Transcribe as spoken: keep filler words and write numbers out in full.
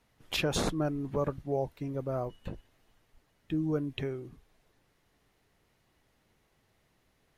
Chessmen were walking about, two and two.